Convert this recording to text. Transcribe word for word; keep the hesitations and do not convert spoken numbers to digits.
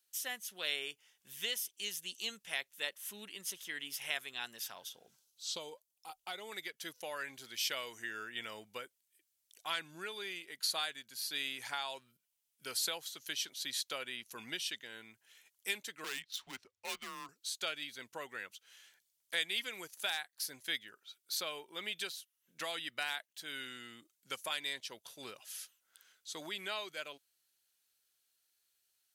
sense way, this is the impact that food insecurity is having on this household. So I don't want to get too far into the show here, you know, but I'm really excited to see how the self-sufficiency study for Michigan integrates with other studies and programs, and even with facts and figures. So let me just draw you back to the financial cliff. So we know that a